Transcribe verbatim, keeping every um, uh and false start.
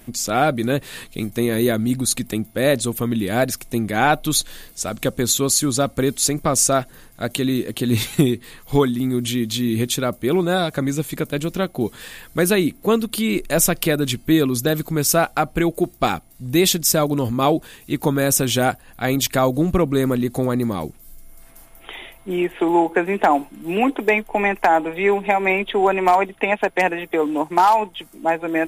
A gente sabe, né? Quem tem aí amigos que tem pets ou familiares que tem gatos, sabe que a pessoa, se usar preto sem passar aquele, aquele rolinho de, de retirar pelo, né? A camisa fica até de outra cor. Mas aí, quando que essa queda de pelos deve começar a preocupar? Deixa de ser algo normal e começa já a indicar algum problema ali com o animal? Isso, Lucas. Então, muito bem comentado, viu? Realmente o animal ele tem essa perda de pelo normal, de mais ou menos